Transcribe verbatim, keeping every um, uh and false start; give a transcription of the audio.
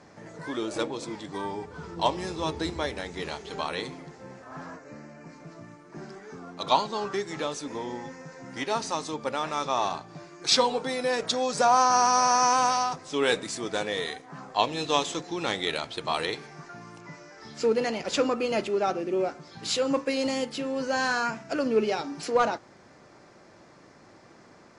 ခုလိုဇက်ဖို့စုကြီးကိုအောင်မြင်စွာသိမ့်ပိုက်နိုင်ခဲ့တာဖြစ်ပါတယ်အကောင်းဆုံးတေးဂီတစုကိုဂီတစာဆိုဘနာနာကအရှောင်မပေးနဲ့ကြိုးစားဆိုတဲ့ဒီဆိုတဲ့နဲ့အောင်မြင်စွာဆွတ်ကူးနိုင်ခဲ့တာဖြစ်ပါတယ်ဆိုတဲ့နဲ့အရှုံးမပေးနဲ့ကြိုးစားဆိုသူတို့ကအရှုံးမပေးနဲ့ကြိုးစားအဲ့လိုမျိုးလေးရဆိုရတာ